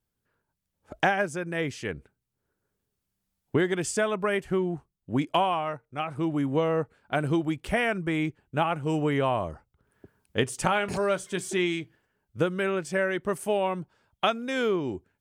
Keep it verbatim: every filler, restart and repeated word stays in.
as a nation. We're going to celebrate who we are, not who we were, and who we can be, not who we are. It's time for us to see the military perform a new